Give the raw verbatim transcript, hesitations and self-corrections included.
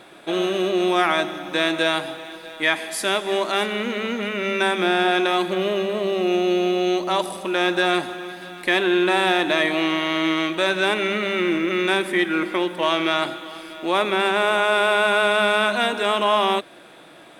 وعدده يحسب أن ماله أخلده كلا لينبذن في الحطمة وما أدراك